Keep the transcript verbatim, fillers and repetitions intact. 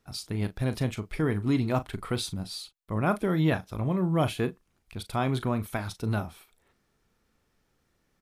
That's the penitential period leading up to Christmas. But we're not there yet. I don't want to rush it because time is going fast enough.